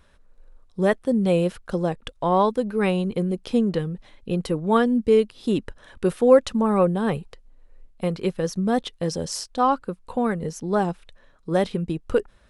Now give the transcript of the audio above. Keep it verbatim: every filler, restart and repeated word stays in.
Let the knave collect all the grain in the kingdom into one big heap before tomorrow night, and if as much as a stalk of corn is left, let him be put